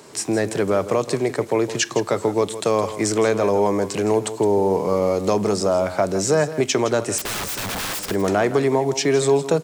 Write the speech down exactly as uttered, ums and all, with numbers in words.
Ne treba protivnika političkog, kako god to izgledalo u ovome trenutku dobro za ha de ze. Mi ćemo dati najbolji mogući rezultat.